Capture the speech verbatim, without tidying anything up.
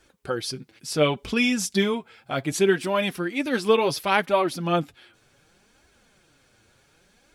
person. So please do uh, consider joining for either as little as five dollars a month